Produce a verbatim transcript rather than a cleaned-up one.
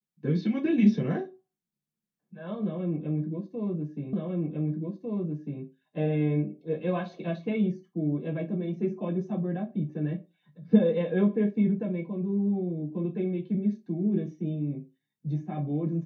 Deve ser uma delícia, não é? Não, não, é, é muito gostoso, assim. Não, é, é muito gostoso, assim. É, eu acho que, acho que é isso, tipo, é, vai também, você escolhe o sabor da pizza, né? É, eu prefiro também quando, quando tem meio que mistura, assim, de sabores.